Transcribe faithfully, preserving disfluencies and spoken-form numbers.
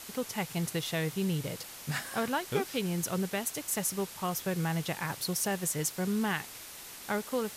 little tech into the show if you need it. I would like your opinions on the best accessible password manager apps or services for a Mac. I recall a